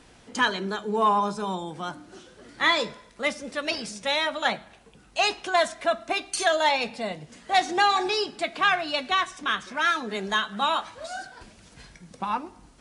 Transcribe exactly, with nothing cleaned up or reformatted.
Tell him that war's over. Hey, listen to me, Staveley. Hitler's capitulated. There's no need to carry your gas mask round in that box. Pardon?